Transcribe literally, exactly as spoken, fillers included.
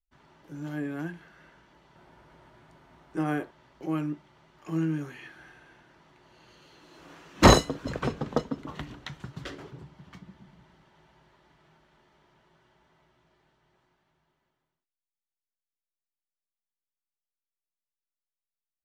ninety-nine. Nine, one, one million.